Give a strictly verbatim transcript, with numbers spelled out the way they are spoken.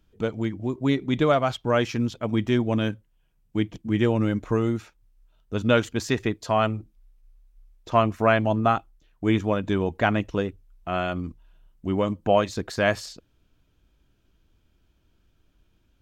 but we we we do have aspirations, and we do want to we we do want to improve. There's no specific time time frame on that. We just want to do organically. Um, we won't buy success.